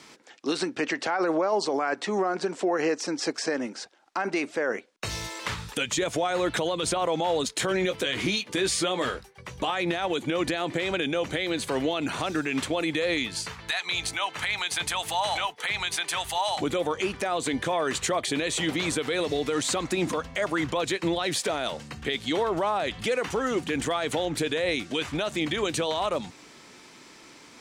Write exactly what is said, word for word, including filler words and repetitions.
Losing pitcher Tyler Wells allowed two runs and four hits in six innings. I'm Dave Ferry. The Jeff Weiler Columbus Auto Mall is turning up the heat this summer. Buy now with no down payment and no payments for one hundred twenty days. That means no payments until fall. No payments until fall. With over eight thousand cars, trucks, and S U Vs available, there's something for every budget and lifestyle. Pick your ride, get approved, and drive home today with nothing due until autumn.